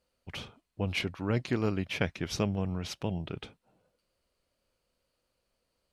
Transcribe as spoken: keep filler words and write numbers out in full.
One should regularly check if someone responded.